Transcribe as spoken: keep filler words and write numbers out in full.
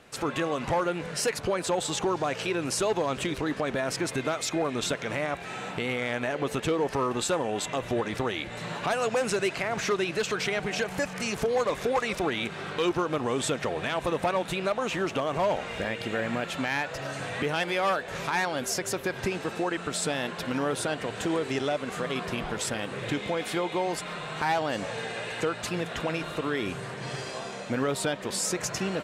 For Dylan Pardon, six points also scored by Keaton Silva on two three-point baskets. Did not score in the second half, and that was the total for the Seminoles of forty-three. Highland wins it. They capture the district championship fifty-four to forty-three over Monroe Central. Now for the final team numbers, here's Don Hall. Thank you very much, Matt. Behind the arc, Highland six of fifteen for forty percent. Monroe Central two of eleven for eighteen percent. Two-point field goals, Highland thirteen of twenty-three. Monroe Central sixteen of